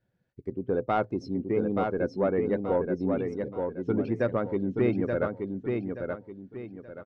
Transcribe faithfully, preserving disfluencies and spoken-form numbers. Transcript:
e che tutte le parti si impegnino per attuare gli accordi di Minsk. Sollecitato anche l'impegno per